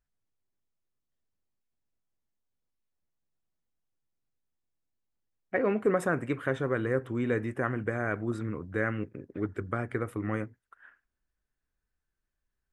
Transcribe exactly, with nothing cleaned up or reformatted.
ايوه، ممكن مثلا تجيب خشبة اللي هي طويلة دي، تعمل بيها بوز من قدام و- وتدبها كده في المية.